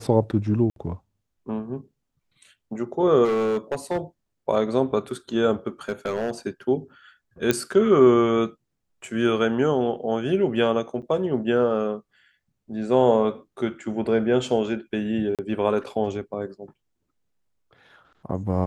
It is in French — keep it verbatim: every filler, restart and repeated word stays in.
sort un peu du lot, quoi. Mhm. Du coup, euh, passons par exemple à tout ce qui est un peu préférence et tout. Est-ce que euh, tu vivrais mieux en, en ville ou bien à la campagne ou bien, euh, disons, euh, que tu voudrais bien changer de pays, euh, vivre à l'étranger par exemple? Ah bah,